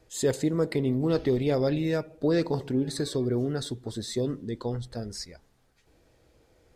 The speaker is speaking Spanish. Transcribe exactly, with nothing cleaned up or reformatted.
Se afirma que ninguna teoría válida puede construirse sobre una suposición de constancia.